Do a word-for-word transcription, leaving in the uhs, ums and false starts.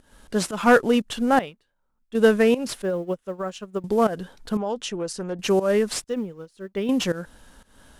Does the heart leap tonight? Do the veins fill with the rush of the blood, tumultuous in the joy of stimulus or danger?